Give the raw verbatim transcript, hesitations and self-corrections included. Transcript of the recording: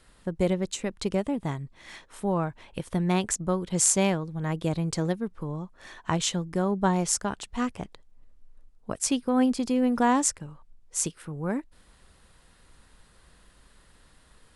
A bit of a trip together then, for if the Manx boat has sailed when I get into Liverpool, I shall go by a Scotch packet. What's he going to do in Glasgow? Seek for work?